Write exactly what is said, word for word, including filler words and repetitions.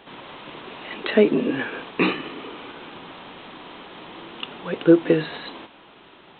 and tighten. White loop is